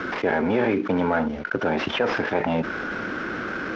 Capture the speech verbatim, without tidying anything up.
сфера мира и понимания, которая сейчас сохраняет